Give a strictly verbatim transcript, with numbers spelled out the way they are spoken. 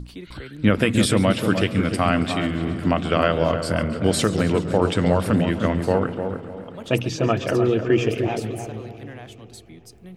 You know, thank you so much for taking the time to come on to Dialogues, and we'll certainly look forward to more from you going forward. Thank you so much. I really appreciate you having me.